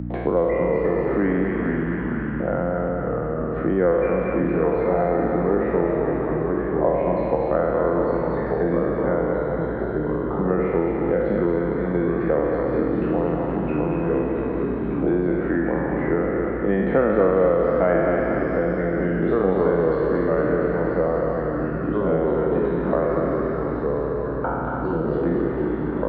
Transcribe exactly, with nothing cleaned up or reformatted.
Free, uh, free of these also have commercial options for firearms and uh, commercial. You have to go in the details of which one, which one to go. It is a free one for sure. And in terms of uh, sizes, I think the small set is pretty hard to different prices.